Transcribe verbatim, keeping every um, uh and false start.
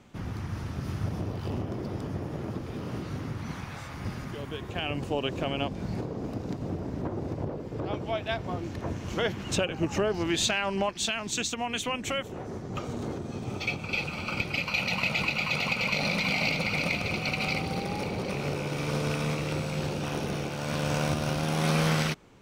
Got a bit of cannon fodder coming up. Don't break that one, Trev. Technical Trev with his sound sound system on this one, Trev.